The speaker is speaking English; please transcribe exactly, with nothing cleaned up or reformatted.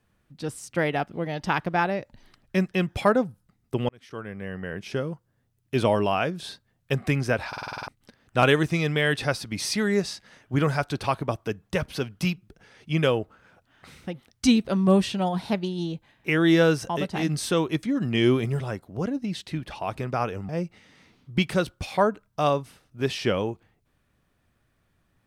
just straight up, we're going to talk about it. And and part of the One Extraordinary Marriage show is our lives and things that happen. Not everything in marriage has to be serious. We don't have to talk about the depths of deep, you know, like deep, emotional, heavy areas all the time. And so if you're new and you're like, what are these two talking about? And why? Because part of this show